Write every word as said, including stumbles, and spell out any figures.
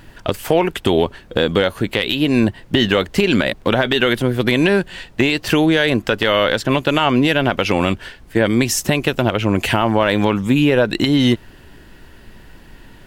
att folk då eh, börjar skicka in bidrag till mig. Och det här bidraget som vi fått in nu, det tror jag inte att jag... Jag ska nog inte namnge den här personen, för jag misstänker att den här personen kan vara involverad i